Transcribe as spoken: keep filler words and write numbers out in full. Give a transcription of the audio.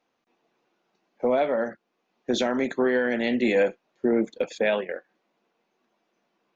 However, his army career in India proved a failure.